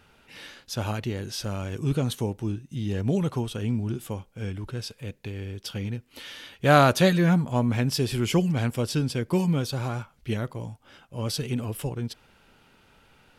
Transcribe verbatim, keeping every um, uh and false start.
så har de altså udgangsforbud i Monaco, så ingen mulighed for uh, Lucas at uh, træne. Jeg har talt med ham om hans situation, hvad han får tiden til at gå med, så har Bjerregaard også en opfordring.